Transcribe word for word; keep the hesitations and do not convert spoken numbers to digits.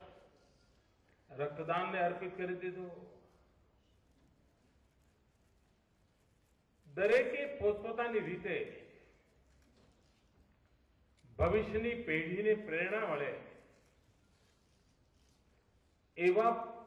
रक्तदान ने अर्पित કરી દીધું. દરેકે પોતપોતાની રીતે ભવિષ્યની પેઢીને પ્રેરણા મળે એવા